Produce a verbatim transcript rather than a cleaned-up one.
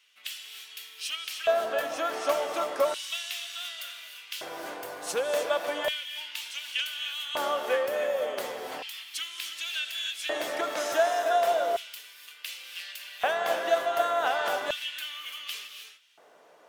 Je pleure et je chante quand c'est ma prière pour te garder. Toute la musique que j'aime, elle vient de là.